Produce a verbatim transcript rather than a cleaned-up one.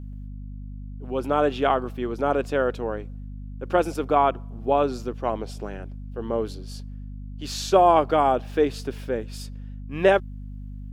It was not a geography. It was not a territory. The presence of God was the promised land for Moses. He saw God face to face. Never